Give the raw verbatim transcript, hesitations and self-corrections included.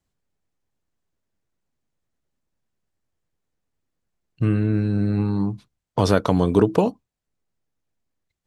Mm, o sea, como en grupo.